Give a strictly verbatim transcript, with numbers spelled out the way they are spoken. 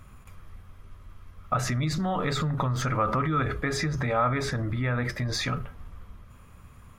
Asimismo es un conservatorio de especies de aves en vía de extinción.